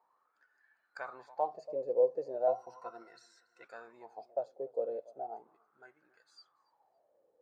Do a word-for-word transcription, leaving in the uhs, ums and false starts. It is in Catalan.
Carnestoltes quinze voltes i Nadal fos cada mes, que cada dia fos Pasqua i Quaresma mai vingués.